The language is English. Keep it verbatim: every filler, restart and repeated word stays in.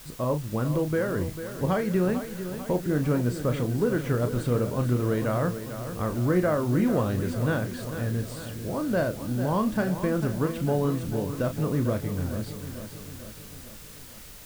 of Wendell Berry. Well, how are you doing? Hope you're enjoying this special literature episode of Under the Radar. Our Radar Rewind is next, and it's one that longtime fans of Rich Mullins will definitely recognize.